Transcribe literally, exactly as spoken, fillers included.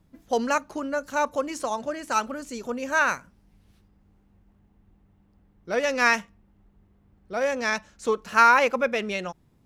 ผมรักคุณนะครับคนที่สองคนที่สามคนที่สี่คนที่ห้าแล้วยังไงแล้วยังไงสุดท้ายก็ไปเป็นเมียน้อย